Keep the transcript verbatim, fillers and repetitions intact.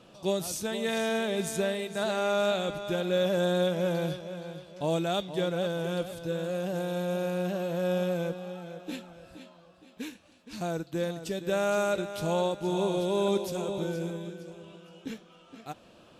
قصه زینب دل عالم گرفته، هر دل که در تابوت